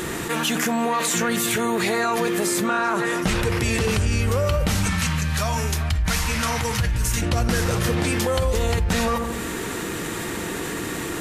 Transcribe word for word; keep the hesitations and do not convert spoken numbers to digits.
You can walk straight through hell with a smile. You could be the hero, you could get the gold. Breaking all the records, sleep, I never could be broke. Yeah,